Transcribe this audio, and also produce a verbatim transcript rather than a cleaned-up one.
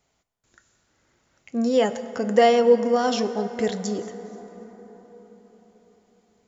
Нет, когда я его глажу, он пердит.